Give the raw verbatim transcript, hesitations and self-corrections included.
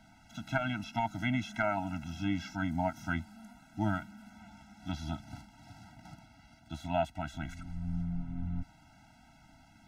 Italian stock of any scale that are disease-free, mite-free, wear it. This is it. This is the last place left.